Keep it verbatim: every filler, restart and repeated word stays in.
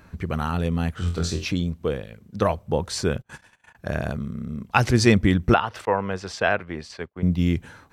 più banale, Microsoft trecentosessantacinque, Dropbox. Um, altri esempi, il Platform as a Service, quindi